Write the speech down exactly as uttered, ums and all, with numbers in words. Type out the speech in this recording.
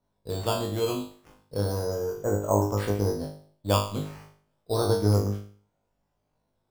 E, zannediyorum e, evet Avrupa Seferini yapmış. Orada görmüş.